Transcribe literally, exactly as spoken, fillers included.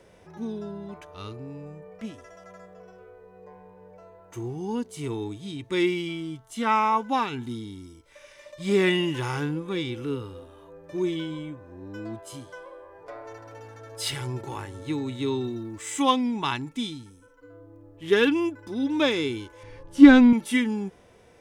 孤城闭。浊酒一杯家万里，燕然未勒归无计。羌管悠悠霜满地，人不寐，将军